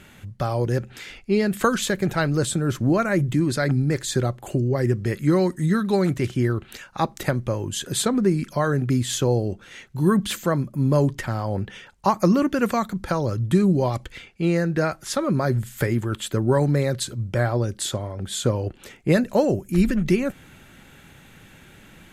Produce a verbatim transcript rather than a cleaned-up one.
about it. And first, second time listeners, what I do is I mix it up quite a bit. You're you're going to hear up tempos, some of the R and B soul, groups from Motown, a little bit of a cappella, doo-wop, and uh, some of my favorites, the romance ballad songs. So, and oh, even dance.